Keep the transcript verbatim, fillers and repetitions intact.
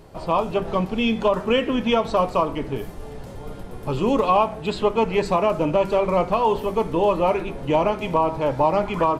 साल जब company incorporate हुई थी आप सात साल के थे हजूर, आप जिस वक्त ये सारा धंधा चल रहा था उस वक्त दो हज़ार ग्यारह की बात है, बारह की बात